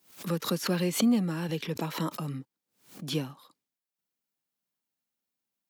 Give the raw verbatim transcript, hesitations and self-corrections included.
Votre soirée cinéma avec le parfum homme. Dior.